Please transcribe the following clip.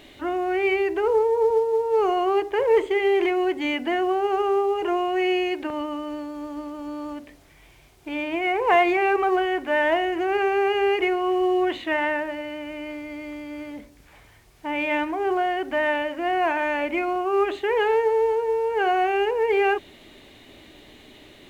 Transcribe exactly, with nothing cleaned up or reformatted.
Йдуть ще люди двору йдуть, я їм лида горюша, а я молода горюша.